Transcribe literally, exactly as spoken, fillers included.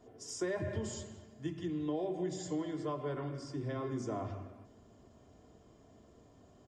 certos de que novos sonhos haverão de se realizar.